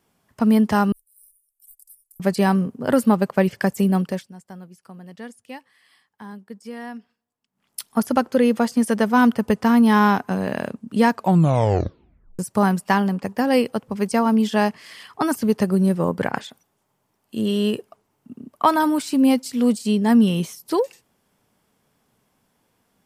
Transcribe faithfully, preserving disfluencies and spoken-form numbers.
Pamiętam, prowadziłam rozmowę kwalifikacyjną też na stanowisko menedżerskie, gdzie osoba, której właśnie zadawałam te pytania, jak ona z zespołem zdalnym i tak dalej, odpowiedziała mi, że ona sobie tego nie wyobraża. I ona musi mieć ludzi na miejscu,